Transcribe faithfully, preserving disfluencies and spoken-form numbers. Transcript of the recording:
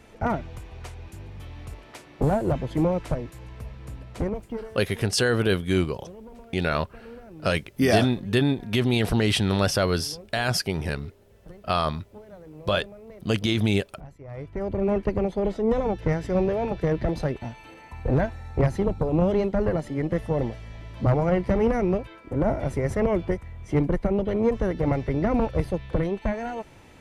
Ah, la, la pusimos hasta ahí. Like a conservative Google, you know, like yeah. didn't didn't give me information unless I was asking him, um, but like gave me. Hacia este otro norte que nosotros señalamos, que es hacia donde vamos, que es el campsite A, ¿verdad? Y así nos podemos orientar de la siguiente forma. Vamos a ir caminando, ¿verdad? Hacia ese norte, siempre estando pendientes de que mantengamos esos treinta grados.